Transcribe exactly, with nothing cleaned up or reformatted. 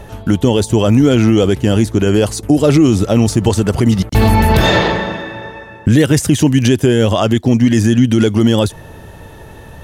Le temps restera nuageux avec un risque d'averse orageuse annoncé pour cet après-midi. Les restrictions budgétaires avaient conduit les élus de l'agglomération